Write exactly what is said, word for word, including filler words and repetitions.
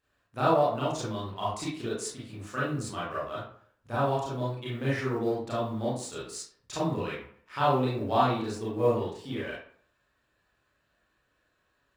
Thou art not among articulate-speaking friends, my brother. Thou art among immeasurable dumb monsters, tumbling, howling wide as the world here.